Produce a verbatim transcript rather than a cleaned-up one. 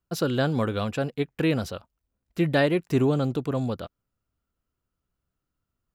हांगासल्ल्यान मडगांवच्यान एक ट्रेन आसा. ती डायरेक्ट थिरुवनंतपुरम वता.